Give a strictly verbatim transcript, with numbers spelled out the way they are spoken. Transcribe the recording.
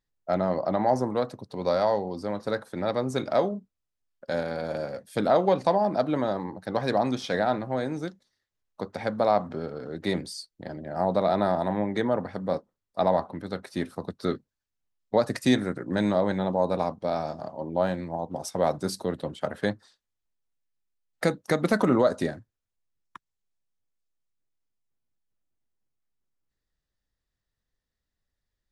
انا انا معظم الوقت كنت بضيعه زي ما قلت لك في ان انا بنزل، او آه، في الاول طبعا قبل ما ما كان الواحد يبقى عنده الشجاعه ان هو ينزل، كنت احب العب جيمز. يعني اقعد ألعب- انا انا مون جيمر، بحب العب على الكمبيوتر كتير، فكنت وقت كتير منه قوي ان انا بقعد العب بقى اونلاين واقعد مع اصحابي على الديسكورد ومش عارف ايه. كانت كانت بتاكل الوقت يعني.